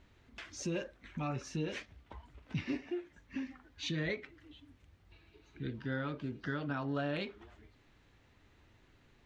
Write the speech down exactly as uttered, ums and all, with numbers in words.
Sit, Molly, sit. Shake. Good girl, good girl. Now lay.